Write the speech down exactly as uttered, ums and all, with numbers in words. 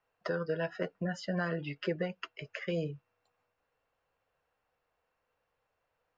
de la Fête nationale du Québec est créé.